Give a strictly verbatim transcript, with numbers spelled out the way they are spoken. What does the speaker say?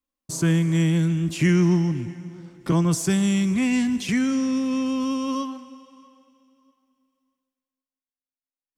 Sing in tune, gonna sing in tune.